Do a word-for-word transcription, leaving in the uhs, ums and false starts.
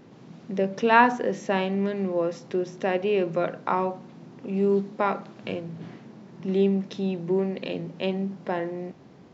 the class assignment was to study about Au Yue Pak and Lim Kim Boon and N